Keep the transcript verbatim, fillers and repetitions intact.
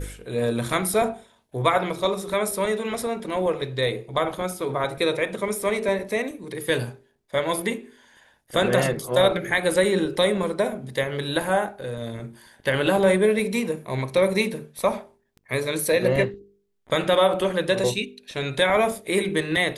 لخمسة، وبعد ما تخلص الخمس ثواني دول مثلا تنور للداية، وبعد ما خمس وبعد كده تعد خمس ثواني تا- تاني وتقفلها. فاهم قصدي؟ فانت عشان تمام اه. تستخدم حاجه زي التايمر ده بتعمل لها آه، تعمل لها لايبراري جديده او مكتبه جديده، صح؟ احنا لسه قايل لك كده. تمام فانت بقى بتروح للداتا اه. شيت عشان تعرف ايه البنات